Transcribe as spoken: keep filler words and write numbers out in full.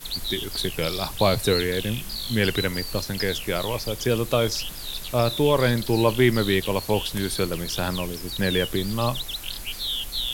yksiköllä viisisataakolmekymmentäkahdeksan mielipidemittausten keskiarvossa. Et sieltä taisi ää, tuorein tulla viime viikolla Fox Newsilta, missä hän oli siis neljä pinnaa